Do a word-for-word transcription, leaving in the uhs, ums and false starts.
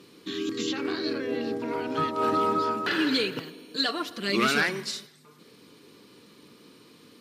Lleida, la vostra emissora.